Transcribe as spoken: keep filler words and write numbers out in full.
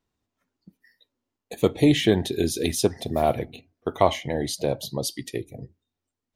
If a patient is asymptomatic, precautionary steps must be taken.